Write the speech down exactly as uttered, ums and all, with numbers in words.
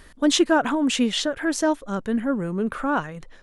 When she got home, she shut herself up in her room and cried.